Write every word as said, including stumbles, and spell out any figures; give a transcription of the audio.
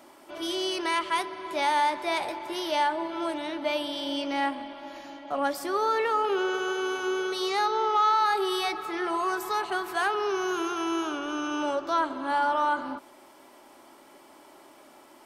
حتى تأتيهم البينة رسول من الله يتلو صحفا مطهرة